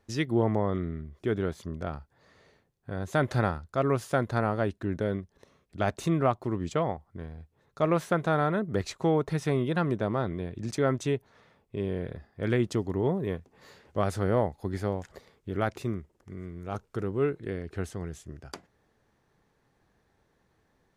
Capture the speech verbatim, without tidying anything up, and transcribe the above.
매직 워먼 띄워드렸습니다. 산타나, 칼로스 산타나가 이끌던 라틴 락 그룹이죠. 네. 칼로스 산타나는 멕시코 태생이긴 합니다만 네, 일찌감치 예, 엘에이 쪽으로 예, 와서요. 거기서 이 라틴 음, 락 그룹을 예, 결성을 했습니다.